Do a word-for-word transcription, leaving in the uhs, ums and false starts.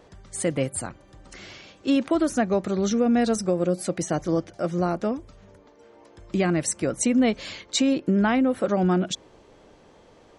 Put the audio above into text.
се деца. И подоцна го продолжуваме разговорот со писателот Владо Јаневски од Сиднеј, чиј најнов роман